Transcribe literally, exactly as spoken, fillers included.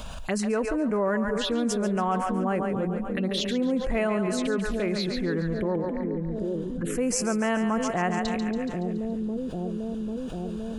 As he opened the door in pursuance of a nod from Lightwood, an extremely pale and disturbed face appeared in the doorway. The face of a man much agitated.